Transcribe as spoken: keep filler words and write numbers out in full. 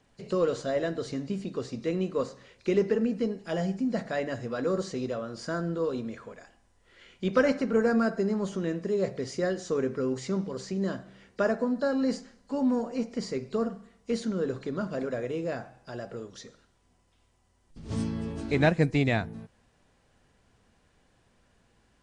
Todos los adelantos científicos y técnicos que le permiten a las distintas cadenas de valor seguir avanzando y mejorar. Y para este programa tenemos una entrega especial sobre producción porcina para contarles cómo este sector es uno de los que más valor agrega a la producción. En Argentina,